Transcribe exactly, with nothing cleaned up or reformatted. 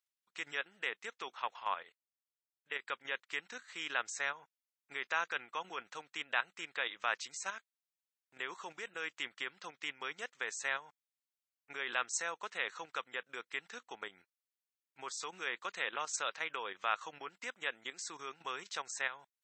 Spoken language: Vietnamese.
kiên nhẫn để tiếp tục học hỏi. Để cập nhật kiến thức khi làm ét e o, người ta cần có nguồn thông tin đáng tin cậy và chính xác. Nếu không biết nơi tìm kiếm thông tin mới nhất về ét e o, người làm ét e o có thể không cập nhật được kiến thức của mình. Một số người có thể lo sợ thay đổi và không muốn tiếp nhận những xu hướng mới trong ét e o.